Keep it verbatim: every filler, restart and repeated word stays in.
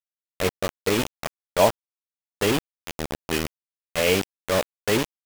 A dot B dot C to A dot B